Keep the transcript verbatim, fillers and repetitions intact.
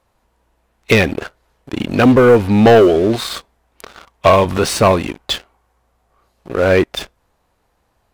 N, the number of moles of the solute, right?